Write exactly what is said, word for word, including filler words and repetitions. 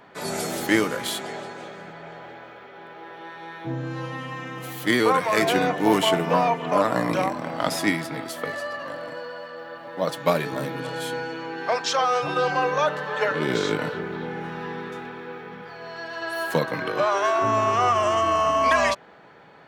I feel that shit. I feel the hatred and bullshit around me. I, ain't even, I see these niggas' faces, man. Watch body language and shit. I'm trying to live my life together. Yeah. Fuck them, though.